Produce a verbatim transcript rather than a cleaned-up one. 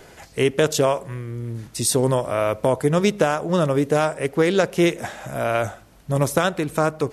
e perciò mh, ci sono uh, poche novità. Una novità è quella che uh, nonostante il fatto